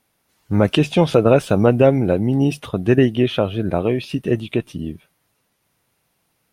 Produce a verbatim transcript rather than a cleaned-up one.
Ma question s'adresse à Madame la ministre déléguée chargée de la réussite éducative.